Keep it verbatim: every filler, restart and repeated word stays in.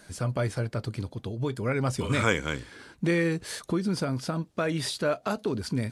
参拝された時のことを覚えておられますよね。はいはい、で小泉さん参拝した後ですね、